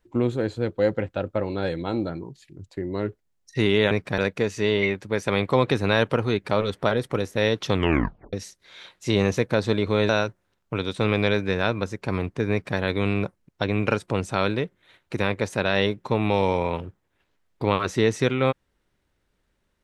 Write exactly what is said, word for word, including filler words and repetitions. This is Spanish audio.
Incluso eso se puede prestar para una demanda, ¿no? Si no estoy mal. Sí, claro que sí, pues también como que se han de haber perjudicado los padres por este hecho, ¿no? Pues si en ese caso el hijo de edad, o los dos son menores de edad, básicamente tiene que haber algún, alguien responsable que tenga que estar ahí como, como así decirlo